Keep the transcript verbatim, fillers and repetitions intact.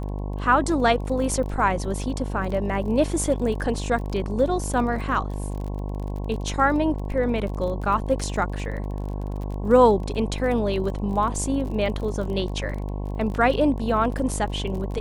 How delightfully surprised was he to find a magnificently constructed little summer house, a charming pyramidal Gothic structure, robed internally with mossy mantles of nature, and brightened beyond conception with the